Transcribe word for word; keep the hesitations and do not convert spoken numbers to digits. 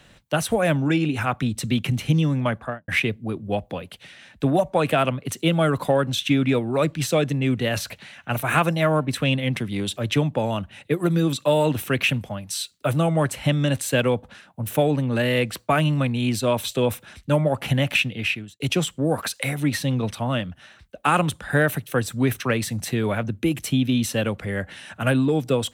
That's why I'm really happy to be continuing my partnership with Wattbike. The Wattbike, Adam, it's in my recording studio right beside the new desk. And if I have an hour between interviews, I jump on. It removes all the friction points. I've no more ten minutes set up, unfolding legs, banging my knees off stuff, no more connection issues. It just works every single time. The Atom's perfect for Zwift racing too. I have the big T V set up here and I love those